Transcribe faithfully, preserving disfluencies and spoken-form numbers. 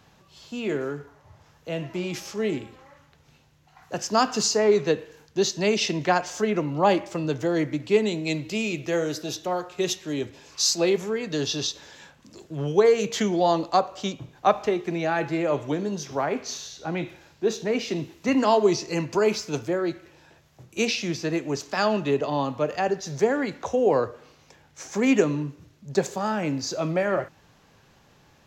hear and be free. That's not to say that this nation got freedom right from the very beginning. Indeed, there is this dark history of slavery. There's this way too long upkeep, uptake in the idea of women's rights. I mean, this nation didn't always embrace the very issues that it was founded on, but at its very core, freedom defines America.